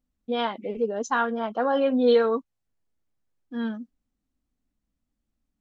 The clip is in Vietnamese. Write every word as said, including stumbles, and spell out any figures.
Nha, để chị gửi sau nha, cảm ơn em nhiều. Ừ.